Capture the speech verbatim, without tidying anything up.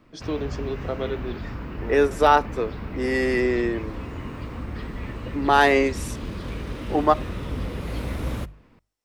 Estudo em cima do trabalho dele. Exato. E... Mas... Uma...